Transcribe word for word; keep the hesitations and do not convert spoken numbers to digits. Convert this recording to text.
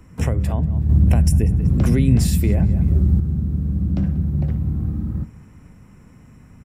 proton. That's the green sphere.